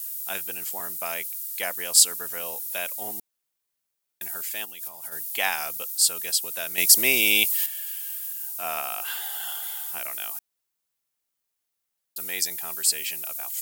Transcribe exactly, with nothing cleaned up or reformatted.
I've been informed by Gabrielle Soberville that only in her family call her Gab, so guess what that makes me? Uh, I don't know. It's an amazing conversation about